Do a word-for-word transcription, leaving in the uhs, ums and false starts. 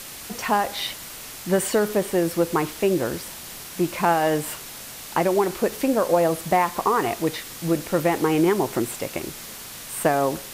touch the surfaces with my fingers because I don't want to put finger oils back on it, which would prevent my enamel from sticking. So